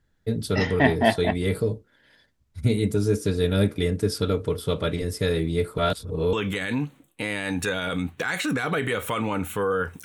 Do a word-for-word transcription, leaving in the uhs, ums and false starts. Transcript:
solo porque soy viejo. Y entonces se llenó de clientes solo por su apariencia de viejo. Again, and um, actually, that might be a fun one for